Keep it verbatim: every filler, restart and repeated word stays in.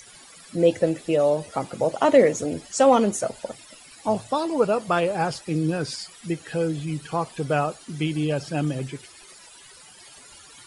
make them feel comfortable with others, and so on and so forth. I'll follow it up by asking this, because you talked about B D S M education.